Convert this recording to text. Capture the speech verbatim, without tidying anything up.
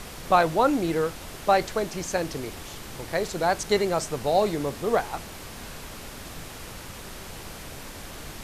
by one meter by twenty centimeters. Okay, so that's giving us the volume of the raft.